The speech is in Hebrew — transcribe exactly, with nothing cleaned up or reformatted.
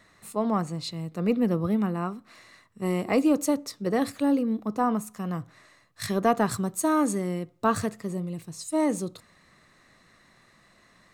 הפומו הזה שתמיד מדברים עליו, והייתי יוצאת בדרך כלל עם אותה המסקנה. חרדת ההחמצה זה פחד כזה מלפספס, זאת